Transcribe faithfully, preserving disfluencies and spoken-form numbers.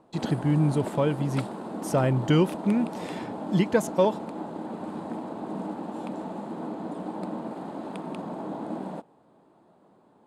die Tribünen so voll, wie sie sein dürften. Liegt das auch